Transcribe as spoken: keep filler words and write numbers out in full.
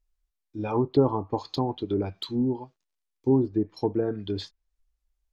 La hauteur importante de la tour pose des problèmes de style.